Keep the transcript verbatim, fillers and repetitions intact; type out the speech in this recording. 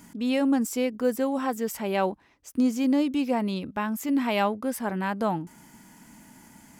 बेयो मोनसे गोजौ हाजो सायाव स्निजिनै बिघानि बांसिन हायाव गोसारना दं।